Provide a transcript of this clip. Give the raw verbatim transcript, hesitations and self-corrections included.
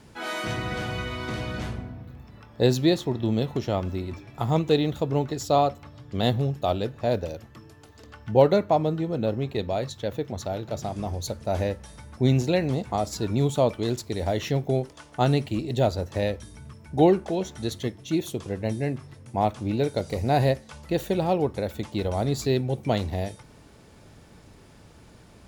S B S Urdu में खुशामदीद। अहम तरीन ख़बरों के साथ मैं हूँ तालिब हैदर। बॉर्डर पाबंदियों में नरमी के बायस ट्रैफिक मसाइल का सामना हो सकता है। क्वींसलैंड में आज से न्यू साउथ वेल्स के रिहायशियों को आने की इजाज़त है। Gold coast district chief superintendent mark wheeler का कहना है कि फ़िलहाल वो ट्रैफिक की रवानी से मुतमईन है।